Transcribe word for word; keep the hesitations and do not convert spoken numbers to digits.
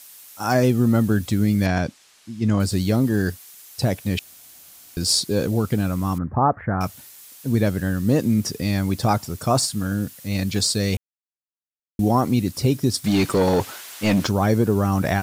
I remember doing that, you know, as a younger technician, is uh, working at a mom and pop shop. We'd have an intermittent and we talk to the customer and just say, you want me to take this vehicle and drive it around at